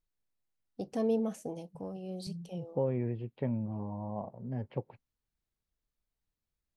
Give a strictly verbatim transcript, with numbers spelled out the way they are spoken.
痛みますね、こういう事件は。こういう事件がね、ちょく